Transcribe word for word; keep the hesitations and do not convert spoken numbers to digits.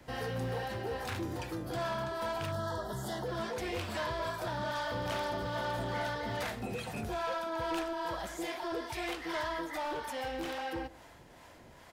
Drink of water.